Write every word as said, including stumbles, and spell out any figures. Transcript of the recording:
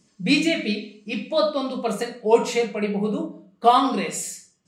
BJP ಇಪ್ಪತ್ತೊಂದು percent vote share ಪಡೆಯಬಹುದು, ಕಾಂಗ್ರೆಸ್